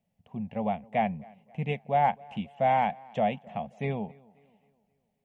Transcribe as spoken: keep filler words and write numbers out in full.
ทุนระหว่างกันที่เรียกว่า ที เอฟ เอ Joint Council